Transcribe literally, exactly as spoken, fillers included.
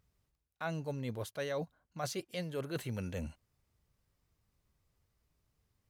आं गमनि बस्थायाव मासे एन्जर गोथै मोनदों।